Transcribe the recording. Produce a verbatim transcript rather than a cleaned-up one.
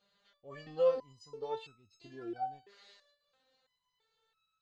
oyunda insanı daha çok etkiliyor. Yani